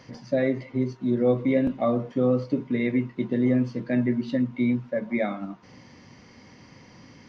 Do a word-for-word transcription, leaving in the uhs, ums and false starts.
exiled his European outlaws to play with Italian second division team Fabriano.